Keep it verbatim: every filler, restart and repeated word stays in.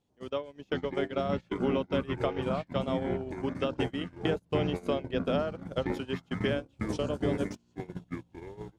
Udało mi się go wygrać u Loterii Kamila, kanału Budda T V. Jest to Nissan G T R R trzydzieści pięć, przerobiony